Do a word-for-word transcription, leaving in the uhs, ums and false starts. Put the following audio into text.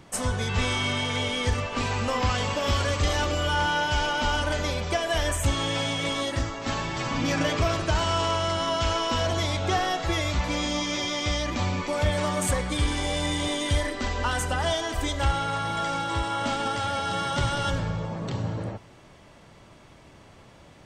Su vivir no hay por qué hablar, ni qué decir, ni recordar, ni qué fingir. Puedo seguir hasta el final.